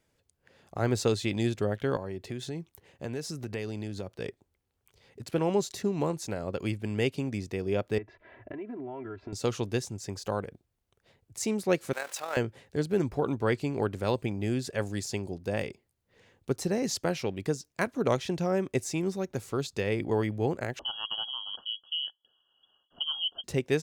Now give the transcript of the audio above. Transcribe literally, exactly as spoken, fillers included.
I'm Associate News Director Arya Tusi, and this is the Daily News Update. It's been almost two months now that we've been making these daily updates, and even longer since social distancing started. It seems like for that time, there's been important breaking or developing news every single day. But today is special because at production time, it seems like the first day where we won't actually take this